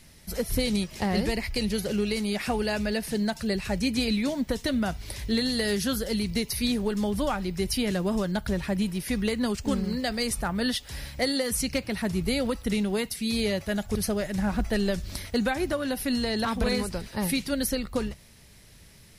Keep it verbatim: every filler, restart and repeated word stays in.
الثاني البارح كان الجزء الأولاني حول ملف النقل الحديدي، اليوم تتم للجزء اللي بديت فيه والموضوع اللي بديت فيه وهو النقل الحديدي في بلادنا، وشكون منا ما يستعملش السكك الحديدية والترينوات في تنقل سواء حتى البعيدة ولا في الأحواز في تونس الكل.